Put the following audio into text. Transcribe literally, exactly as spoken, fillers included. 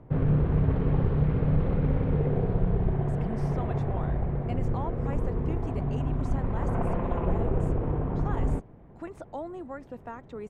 And so much more. And it's all priced at fifty to eighty percent less than similar brands. Plus, Quince only works with factories